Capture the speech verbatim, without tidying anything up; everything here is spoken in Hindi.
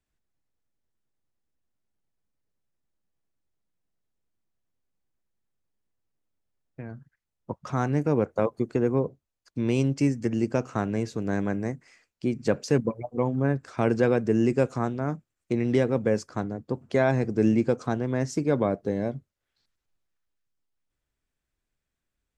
क्या? और खाने का बताओ, क्योंकि देखो मेन चीज दिल्ली का खाना ही सुना है मैंने कि जब से बड़ा रहा हूं मैं, हर जगह दिल्ली का खाना, इन इंडिया का बेस्ट खाना। तो क्या है दिल्ली का खाने में, ऐसी क्या बात है यार?